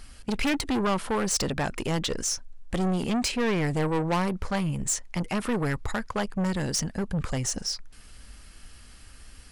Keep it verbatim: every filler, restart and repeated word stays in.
It appeared to be well forested about the edges, but in the interior there were wide plains, and everywhere park-like meadows and open places.